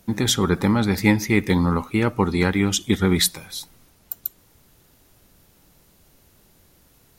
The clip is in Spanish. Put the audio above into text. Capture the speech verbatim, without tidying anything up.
sobre temas de ciencia y tecnología por diarios y revistas.